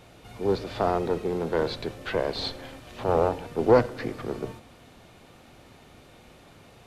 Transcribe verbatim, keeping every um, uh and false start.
who was the founder of the University Press for the work people of the